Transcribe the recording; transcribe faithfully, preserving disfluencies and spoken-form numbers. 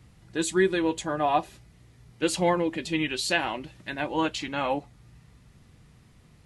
this relay will turn off, this horn will continue to sound, and that will let you know